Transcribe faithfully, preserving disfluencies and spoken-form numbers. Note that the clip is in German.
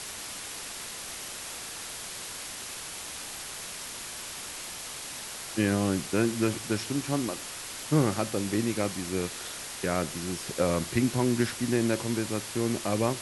Ja, da das das stimmt schon. Man hat dann weniger diese ja, dieses, äh, Pingpong-Gespiele in der Konversation, aber